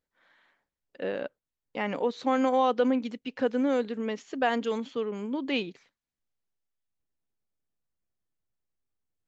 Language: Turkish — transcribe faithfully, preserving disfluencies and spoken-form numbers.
Ee, Yani o sonra o adamın gidip bir kadını öldürmesi bence onun sorumluluğu değil.